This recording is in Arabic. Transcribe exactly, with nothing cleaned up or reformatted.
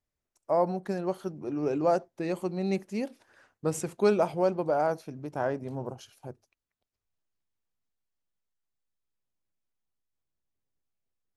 اه ممكن الواخد ال- الوقت ياخد مني كتير، بس في كل الأحوال ببقى قاعد في البيت عادي، ما بروحش في حتة.